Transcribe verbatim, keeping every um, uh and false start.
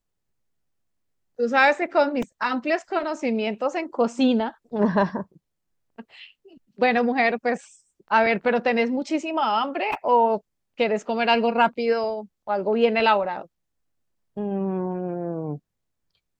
Tú sabes que con mis amplios conocimientos en cocina, bueno, mujer, pues, a ver, pero ¿tenés muchísima hambre o quieres comer algo rápido o algo bien elaborado? Mm,